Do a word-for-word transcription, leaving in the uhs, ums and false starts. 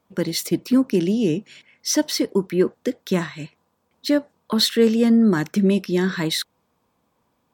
परिस्थितियों के लिए सबसे उपयुक्त क्या है? जब ऑस्ट्रेलियन माध्यमिक या हाई